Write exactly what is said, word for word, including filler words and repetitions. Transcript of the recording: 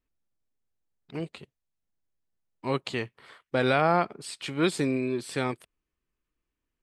Ok. Ok. Bah là, si tu veux, c'est une, c'est un